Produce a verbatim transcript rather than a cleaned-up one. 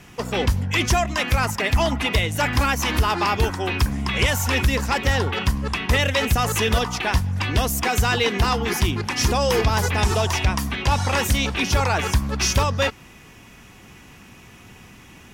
И черной краской он тебе закрасит лобовуху. Если ты хотел первенца, сыночка, но сказали на УЗИ, что у вас там дочка, попроси еще раз, чтобы